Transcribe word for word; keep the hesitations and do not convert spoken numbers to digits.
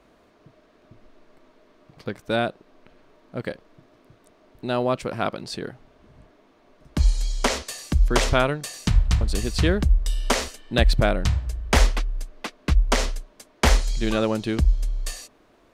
Click that. Okay. Now watch what happens here. First pattern. Once it hits here, next pattern. Do another one too.